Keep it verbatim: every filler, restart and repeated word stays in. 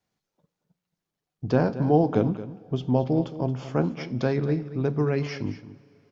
De Morgan was modeled on French daily "Libération".